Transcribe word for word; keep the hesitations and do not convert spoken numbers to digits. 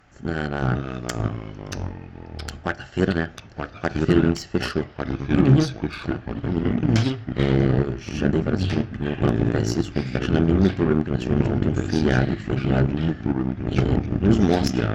na, na, na, na quarta-feira, né? Quarta-feira o índice fechou. Quarta-feira o índice fechou. É, já dei várias vezes, né? Quando acontece isso, quando fecha na mínima, o problema que nós tivemos ontem, um feriado, feriado, é, nos mostra